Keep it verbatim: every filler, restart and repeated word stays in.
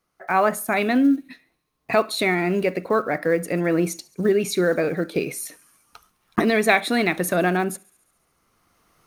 Alice Simon helped Sharon get the court records and released released to her about her case. And there was actually an episode on Uns